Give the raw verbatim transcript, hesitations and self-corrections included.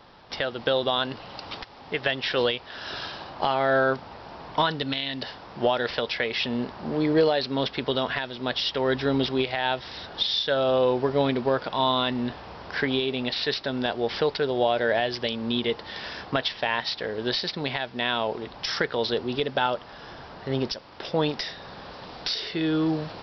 tail to build on eventually, are on-demand water filtration. We realize most people don't have as much storage room as we have, so we're going to work on creating a system that will filter the water as they need it much faster. The system we have now, it trickles it. We get about, I think it's a point two